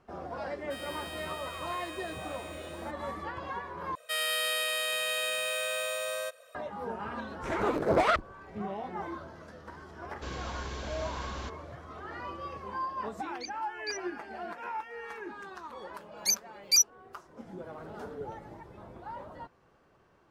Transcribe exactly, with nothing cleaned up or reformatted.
Vai dentro, Matteo! Vai dentro! No! Così! Dai! Dai!